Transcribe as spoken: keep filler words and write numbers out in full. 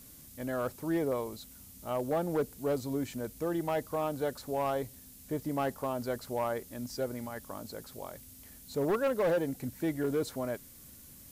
and there are three of those. Uh, one with resolution at thirty microns X Y, fifty microns X Y, and seventy microns X Y. So we're going to go ahead and configure this one at